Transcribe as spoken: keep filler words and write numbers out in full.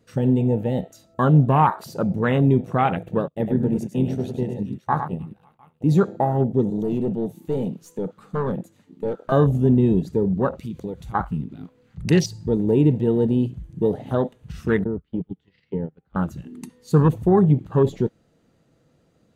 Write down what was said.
trending event, unbox a brand new product where everybody's interested in talking about it. These are all relatable things. They're current. They're of the news. They're what people are talking about. This relatability will help trigger people to share the content. So before you post your